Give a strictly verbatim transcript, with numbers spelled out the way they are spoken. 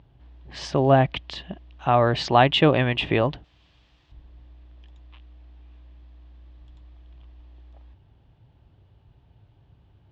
select our slideshow image field.